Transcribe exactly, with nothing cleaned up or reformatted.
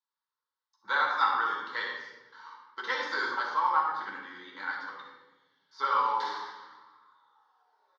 That's not really the case. The case is I saw an opportunity and I took it. So